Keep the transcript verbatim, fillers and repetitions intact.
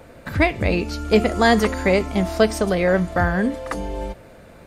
Crit rate. If it lands a crit, inflicts a layer of burn.